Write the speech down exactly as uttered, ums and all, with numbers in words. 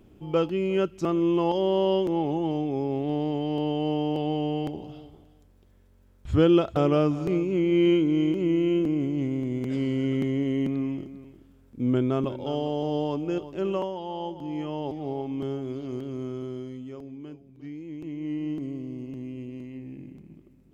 بقية الله في الأراضين من الآن إلى قيام يوم الدين.